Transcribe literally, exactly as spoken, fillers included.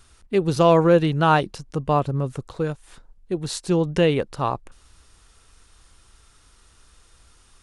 It was already night at the bottom of the cliff. It was still day at top.